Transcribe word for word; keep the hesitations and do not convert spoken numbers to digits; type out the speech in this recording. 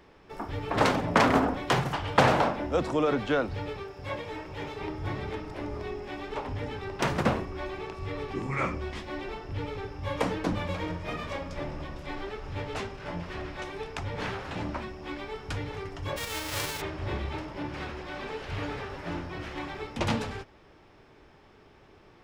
ادخلوا يا رجال. هنا